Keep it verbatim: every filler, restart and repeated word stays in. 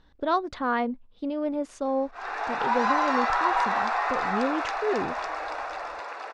But all the time, he knew in his soul that it was not only possible, but really true.